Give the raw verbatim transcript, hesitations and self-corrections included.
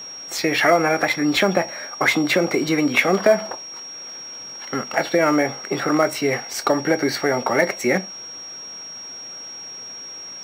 Trzy szalone lata siedemdziesiąte, osiemdziesiąte i dziewięćdziesiąte. A tutaj mamy informację: skompletuj swoją kolekcję.